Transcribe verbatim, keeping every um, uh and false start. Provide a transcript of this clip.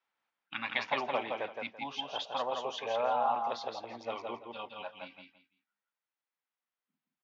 En aquesta localitat tipus es troba associada a altres elements del grup del platí.